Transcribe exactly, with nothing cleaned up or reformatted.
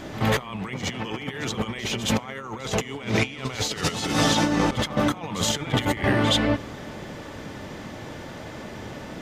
com brings you the leaders of the nation's fire, rescue, and E M S services. The top columnists and educators.